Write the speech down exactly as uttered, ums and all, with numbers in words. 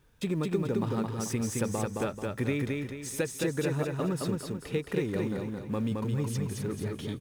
ꯁꯤꯒꯤ ꯃꯇꯨꯡꯗ ꯃꯍꯥꯛ ꯁꯤꯡ-ꯁꯕꯥꯕꯇ, ꯒ꯭ꯔꯦꯠ ꯁꯠꯌꯒ꯭ꯔꯍ ꯑꯃꯁꯨꯡ ꯊꯦꯀ꯭ꯔꯦ ꯌꯥꯎꯅ ꯃꯃꯤ ꯀꯨꯝꯍꯩꯁꯤꯡꯗ ꯁꯔꯨꯛ ꯌꯥꯈꯤ꯫